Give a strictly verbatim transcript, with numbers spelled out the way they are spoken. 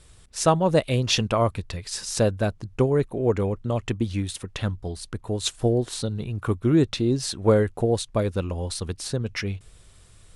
Some of the ancient architects said that the Doric order ought not to be used for temples because faults and incongruities were caused by the loss of its symmetry.